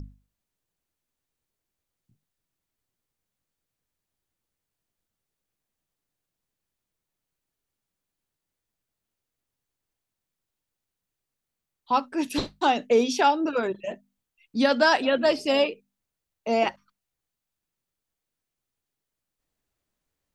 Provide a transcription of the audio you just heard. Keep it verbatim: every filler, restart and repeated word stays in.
Hakikaten Eyşan da öyle. Ya da ya da şey e,